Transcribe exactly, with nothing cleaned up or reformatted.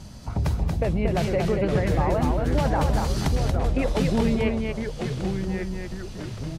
Pewnie dlatego, że zajmowałem składałem i ogólnie